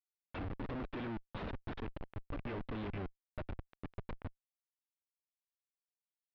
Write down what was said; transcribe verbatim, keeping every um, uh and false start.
సమస్యలు